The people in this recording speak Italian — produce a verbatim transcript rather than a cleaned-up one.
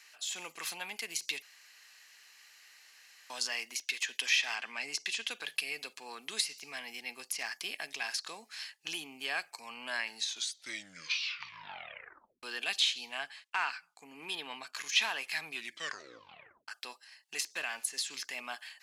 Sono profondamente dispiaciuto. Cosa è dispiaciuto Sharma? È dispiaciuto perché dopo due settimane di negoziati a Glasgow, l'India, con il sostegno della Cina, ha, con un minimo ma cruciale cambio di parole, le speranze sul tema